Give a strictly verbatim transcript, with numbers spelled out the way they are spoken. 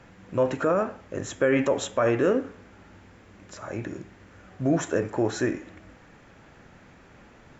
Nautica and Sperry Top Spider, Spider, Boost and Kose.